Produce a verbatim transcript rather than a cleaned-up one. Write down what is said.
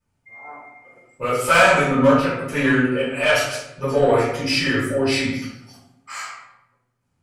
But finally the merchant appeared and asked the boy to shear four sheep.